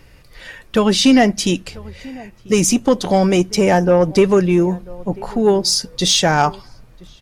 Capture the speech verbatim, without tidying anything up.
D'origine antique, les hippodromes étaient alors dévolus aux courses de chars.